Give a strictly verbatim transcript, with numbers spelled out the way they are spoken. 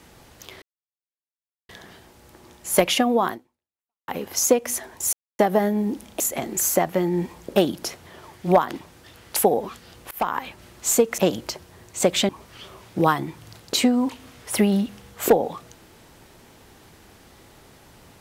Section one, five, six, seven, and seven, eight. one, four, five, six, eight. Section one, two, three, four.